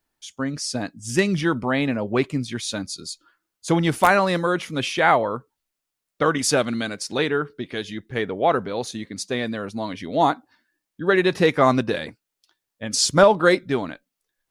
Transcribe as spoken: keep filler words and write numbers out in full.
spring scent zings your brain and awakens your senses. So when you finally emerge from the shower thirty-seven minutes later, because you pay the water bill so you can stay in there as long as you want, you're ready to take on the day and smell great doing it.